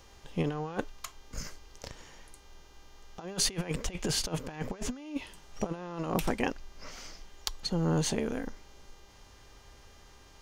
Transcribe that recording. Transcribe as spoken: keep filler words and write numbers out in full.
You know what? I'm gonna see if I can take this stuff back with me, but I don't know if I can. So I'm gonna save there.